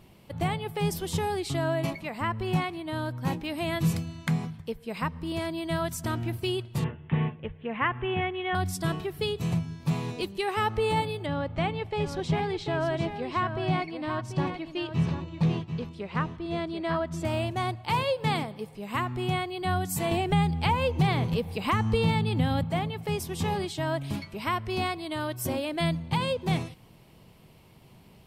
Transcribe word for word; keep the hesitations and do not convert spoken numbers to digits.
But then your face will surely show it. If you're happy and you know it, clap your hands. If you're happy and you know it, stomp your feet. If you're happy and you know it, stomp your feet. If you're happy and you know it, then your face will surely show it. If you're happy and you know it, stomp your feet. If you're happy and you know it, say amen, amen. If you're happy and you know it, say amen, amen. If you're happy and you know it, then your face will surely show it. If you're happy and you know it, say amen, amen.